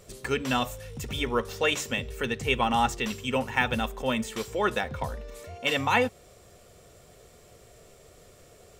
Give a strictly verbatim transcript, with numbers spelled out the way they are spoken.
good enough to be a replacement for the Tavon Austin if you don't have enough coins to afford that card. And in my